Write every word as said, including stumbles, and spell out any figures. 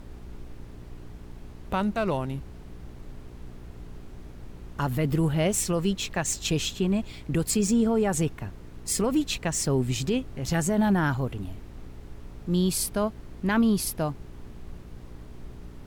Pantaloni. A ve druhé slovíčka z češtiny do cizího jazyka. Slovíčka jsou vždy řazena náhodně. Místo na místo.